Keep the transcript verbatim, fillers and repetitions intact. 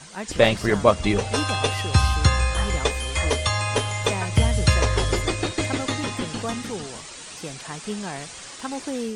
Bang for your buck deal. 医疗设施、医疗服务，在家里生孩子，他们会很关注我，检查婴儿，他们会